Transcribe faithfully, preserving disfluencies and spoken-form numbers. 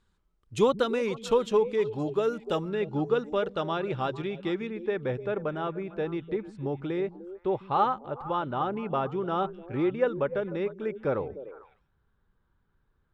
જો તમે ઇચ્છો છો કે ગૂગલ તમને ગૂગલ પર તમારી હાજરી કેવી રીતે બહેતર બનાવવી તેની ટીપ્સ મોકલે, તો 'હા' અથવા 'ના' ની બાજુના રેડિયલ બટનને ક્લિક કરો.